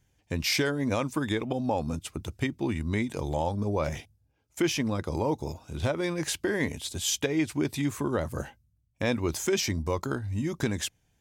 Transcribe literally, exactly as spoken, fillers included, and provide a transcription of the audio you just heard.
and sharing unforgettable moments with the people you meet along the way. Fishing like a local is having an experience that stays with you forever. And with Fishing Booker, you can experience